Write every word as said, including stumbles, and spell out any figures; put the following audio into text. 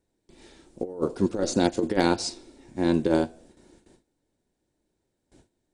or compressed natural gas, and uh,